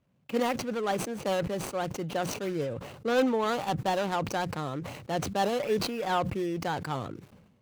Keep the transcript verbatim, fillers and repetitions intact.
Connect with a licensed therapist selected just for you. Learn more at better help dot com. That's better help dot com.